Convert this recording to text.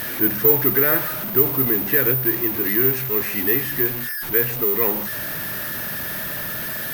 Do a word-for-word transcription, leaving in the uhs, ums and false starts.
De fotograaf dokumentearret de interieurs fan Sjineeske restaurants.